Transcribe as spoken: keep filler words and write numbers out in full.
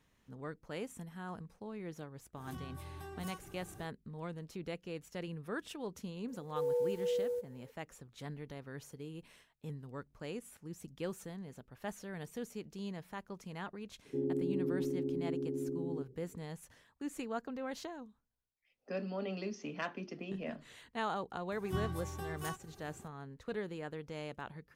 the workplace and how employers are responding. My next guest spent more than two decades studying virtual teams along with leadership and the effects of gender diversity in the workplace. Lucy Gilson is a professor and associate dean of faculty and outreach at the University of Connecticut School of Business. Lucy, welcome to our show. Good morning, Lucy. Happy to be here. Now, a, a Where We Live listener messaged us on Twitter the other day about her